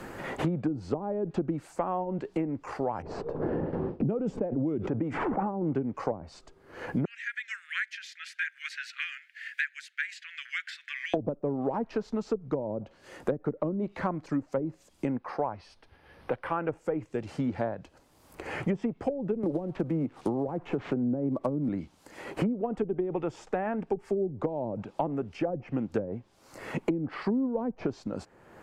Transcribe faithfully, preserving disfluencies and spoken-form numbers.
He desired to be found in Christ. Notice that word, to be found in Christ. Not having a righteousness that was his own, that was based on the works of the law, but the righteousness of God that could only come through faith in Christ, the kind of faith that he had. You see, Paul didn't want to be righteous in name only. He wanted to be able to stand before God on the judgment day in true righteousness,